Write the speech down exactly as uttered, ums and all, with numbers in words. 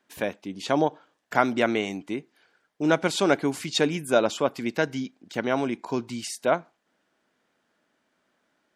effetti, diciamo cambiamenti, una persona che ufficializza la sua attività di, chiamiamoli, codista,